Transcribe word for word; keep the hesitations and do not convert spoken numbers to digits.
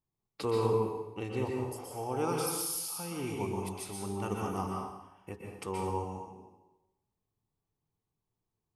と、え、でも、これが最後の質問になるかな。えっと、